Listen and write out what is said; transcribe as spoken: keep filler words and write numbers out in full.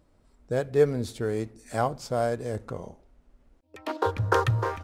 that demonstrate outside echo.